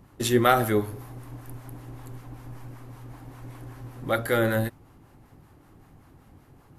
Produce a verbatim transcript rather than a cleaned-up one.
De Marvel, bacana.